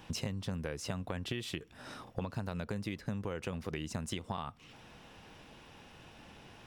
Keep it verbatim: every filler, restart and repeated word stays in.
签证的相关知识。我们看到呢，根据特恩布尔政府的一项计划，